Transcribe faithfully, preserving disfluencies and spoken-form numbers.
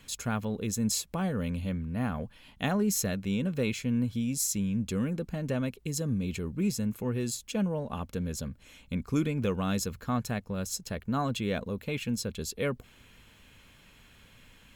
Travel is inspiring him now. Ali said the innovation he's seen during the pandemic is a major reason for his general optimism, including the rise of contactless technology at locations such as airports.